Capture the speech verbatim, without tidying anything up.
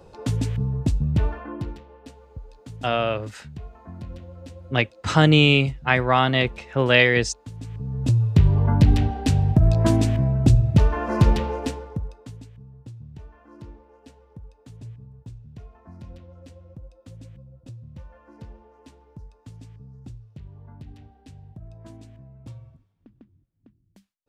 of like punny, ironic, hilarious.